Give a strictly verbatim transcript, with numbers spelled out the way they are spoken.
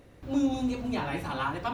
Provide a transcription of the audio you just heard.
มึงมึงมึงอย่าไร้สาระเลยปะ